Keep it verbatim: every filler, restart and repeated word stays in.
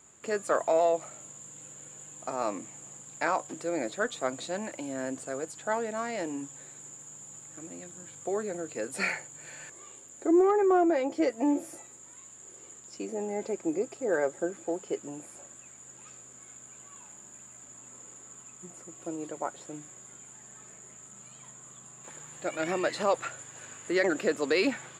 kids are all um, out doing a church function, and so it's Charlie and I and how many younger? Four younger kids. Good morning, Mama and kittens. She's in there taking good care of her four kittens. It's so funny to watch them. Don't know how much help the younger kids will be.